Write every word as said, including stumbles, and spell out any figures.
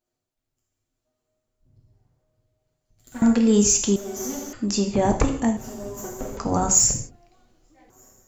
английский язык девятый одиннадцатый класс